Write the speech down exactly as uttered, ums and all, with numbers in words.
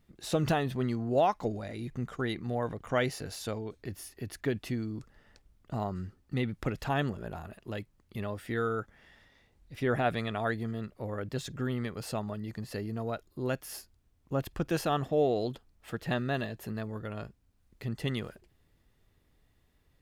sometimes when you walk away, you can create more of a crisis. So it's it's good to um, maybe put a time limit on it. Like, you know, if you're if you're having an argument or a disagreement with someone, you can say, you know what, let's let's put this on hold for ten minutes, and then we're gonna continue it.